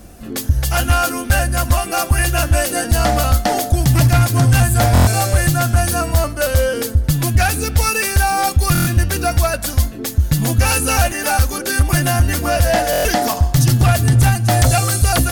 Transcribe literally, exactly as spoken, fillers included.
Anarumenya monga mwina menya nyama Akamumenya monga mwina menya ngombe Mukazi polira kuti nipita kwatu Mukazalira kuti mwina mnikwelele Chikwani chanje chawe zose